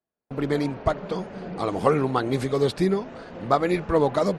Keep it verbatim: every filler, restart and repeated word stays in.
primer impacto, a lo mejor en un magnífico destino, va a venir provocado